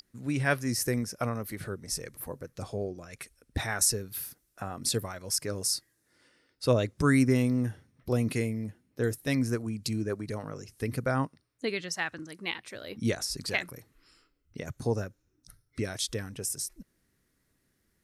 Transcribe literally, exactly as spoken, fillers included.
we have these things. I don't know if you've heard me say it before, but the whole like passive um, survival skills. So like breathing, blinking, there are things that we do that we don't really think about. Like it just happens like naturally. Yes, exactly. Okay. Yeah, pull that biatch down just as